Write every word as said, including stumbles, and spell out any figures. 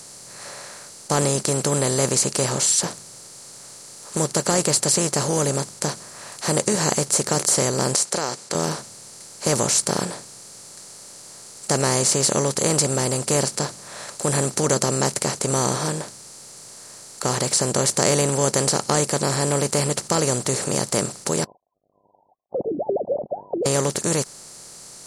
Paniikin tunne levisi kehossa. Mutta kaikesta siitä huolimatta hän yhä etsi katseellaan Straattoa, hevostaan. Tämä ei siis ollut ensimmäinen kerta, kun hän pudota mätkähti maahan. kahdeksantoista elinvuotensa aikana hän oli tehnyt paljon tyhmiä temppuja. Ei ollut yrittänyt.